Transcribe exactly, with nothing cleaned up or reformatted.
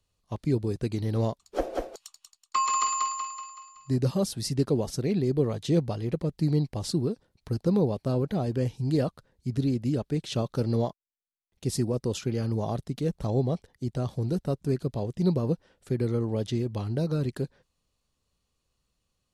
අපි ඔබ වෙත ගෙනෙනවා. දෙදහස් විසි දෙක වසරේ ලේබර් රජය බලයට පත්වීමෙන් පසුව ප්‍රථම වතාවට අයවැය හිඟයක් ඉදිරියේදී අපේක්ෂා කරනවා. කෙසිවත් ඔස්ට්‍රේලියානු ආර්ථිකය තවමත් ඉතා හොඳ තත්ත්වයක පවතින බව ෆෙඩරල් රජයේ භාණ්ඩාගාරික